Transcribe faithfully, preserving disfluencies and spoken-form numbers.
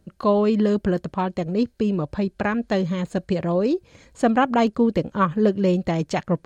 គយលើផលិតផលទាំងនេះពីยี่สิบห้าទៅห้าสิบเปอร์เซ็นต์ សម្រាប់ដៃគូទាំងអស់លើកលែងតែចក្រ